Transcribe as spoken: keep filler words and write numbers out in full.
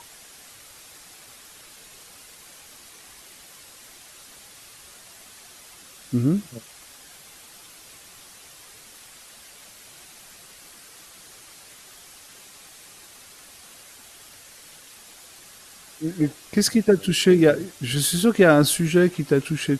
Mhm. Et- et Qu'est-ce qui t'a touché? Il y a- Je suis sûr qu'il y a un sujet qui t'a touché